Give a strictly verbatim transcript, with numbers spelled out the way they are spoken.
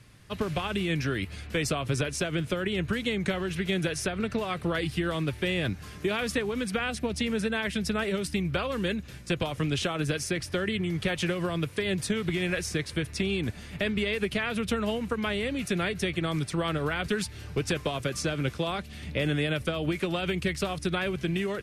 Upper body injury. Face-off is at seven thirty, and pregame coverage begins at seven o'clock right here on The Fan. The Ohio State women's basketball team is in action tonight hosting Bellarmine. Tip-off from the Shot is at six thirty, and you can catch it over on The Fan, too, beginning at six fifteen. N B A, the Cavs return home from Miami tonight, taking on the Toronto Raptors with tip-off at seven o'clock. And in the N F L, Week eleven kicks off tonight with the New York